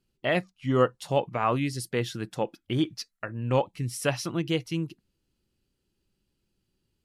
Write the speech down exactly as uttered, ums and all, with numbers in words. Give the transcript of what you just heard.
if your top values, especially the top eight, are not consistently getting